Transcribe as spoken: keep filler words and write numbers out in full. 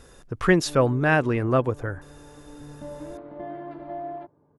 The prince fell madly in love with her.